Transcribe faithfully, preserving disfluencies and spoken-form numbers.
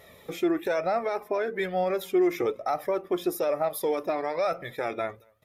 شروع کردم و پای بیمورد شروع شد. افراد پشت سر هم صحبتم را قطع می‌کردند.